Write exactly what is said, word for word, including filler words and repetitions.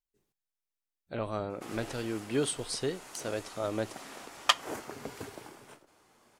Alors un matériau biosourcé, ça va être un mat...